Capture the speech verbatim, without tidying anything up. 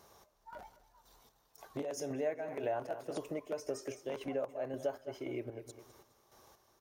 Wie er es im Lehrgang gelernt hat, versucht Niklas, das Gespräch wieder auf eine sachliche Ebene zu bringen.